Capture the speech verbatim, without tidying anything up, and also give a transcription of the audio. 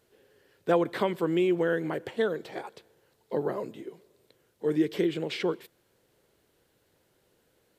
That would come from me wearing my parent hat around you, or the occasional short